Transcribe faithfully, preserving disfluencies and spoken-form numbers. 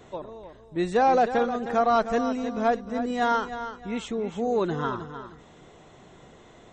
بزالة المنكرات اللي بهالدنيا يشوفونها.